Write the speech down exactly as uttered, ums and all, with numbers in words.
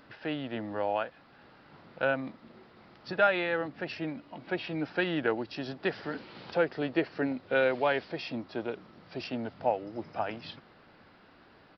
feed him right. Um, today here I'm fishing, I'm fishing the feeder, which is a different, totally different uh, way of fishing to the fishing the pole with pace.